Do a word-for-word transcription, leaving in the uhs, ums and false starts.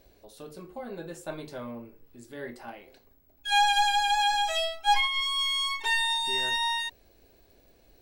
So it's important that this semitone is very tight. Here.